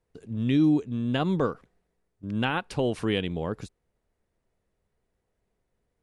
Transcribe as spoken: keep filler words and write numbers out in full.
new number, not toll-free anymore, because